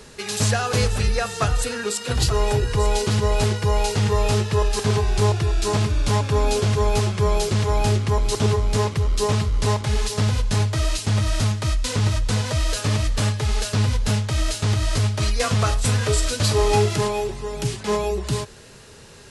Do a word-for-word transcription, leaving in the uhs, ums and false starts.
You shout it, we about to lose control. Bro, bro, bro, bro, bro, bro, bro, bro, bro, bro, bro, bro, bro, bro, bro, we about to lose control. Bro, bro, bro.